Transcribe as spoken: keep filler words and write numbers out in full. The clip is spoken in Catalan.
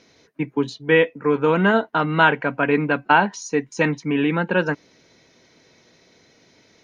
Tipus B rodona amb marc aparent de pas set-cents mil·límetres en